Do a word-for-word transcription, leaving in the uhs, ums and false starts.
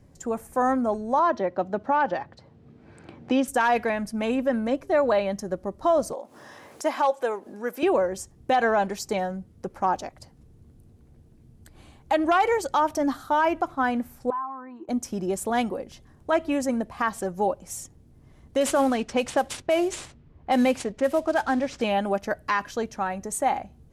to affirm the logic of the project. These diagrams may even make their way into the proposal to help the reviewers better understand the project. And writers often hide behind flowery and tedious language, like using the passive voice. This only takes up space and makes it difficult to understand what you're actually trying to say.